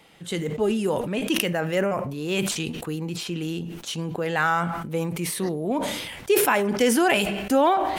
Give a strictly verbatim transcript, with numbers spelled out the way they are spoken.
Succede, poi io metti che davvero dieci, quindici lì, cinque là, venti su, ti fai un tesoretto